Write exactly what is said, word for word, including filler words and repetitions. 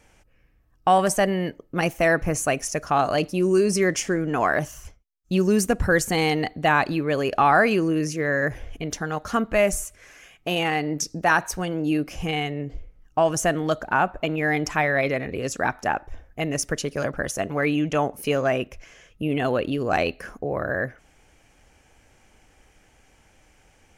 all of a sudden my therapist likes to call it, like, you lose your true north. You lose the person that you really are. You lose your internal compass. And that's when you can all of a sudden look up and your entire identity is wrapped up in this particular person, where you don't feel like you know what you like, or